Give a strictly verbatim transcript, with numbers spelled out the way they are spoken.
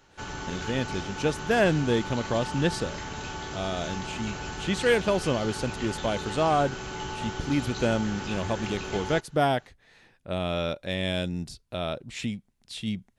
an advantage. And just then, they come across Nissa. Uh, and she, she straight up tells them, I was sent to be a spy for Zod. She pleads with them, you know, help me get Corvex back. Uh, and uh, she she